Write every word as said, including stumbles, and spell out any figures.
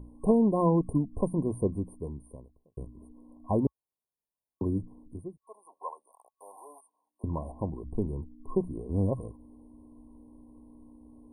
Turn now to Passenger Cedric Spins Sanitariums. I know is as good as a Welligan, and is, in my humble opinion, prettier than ever.